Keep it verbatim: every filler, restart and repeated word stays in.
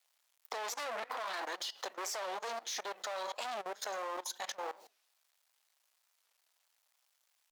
There is no requirement that resolving should involve any referrals at all.